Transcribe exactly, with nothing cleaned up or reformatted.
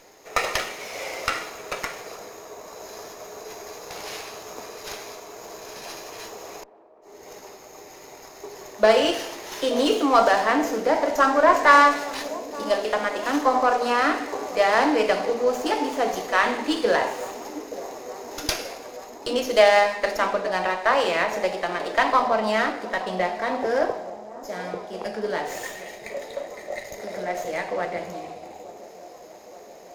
Baik, ini semua bahan sudah tercampur rata. Tinggal kita matikan kompornya dan wedang uwu siap disajikan di gelas. Ini sudah tercampur dengan rata ya, sudah kita matikan kompornya, kita pindahkan ke cangkir ke gelas. Ke gelas ya, ke wadahnya.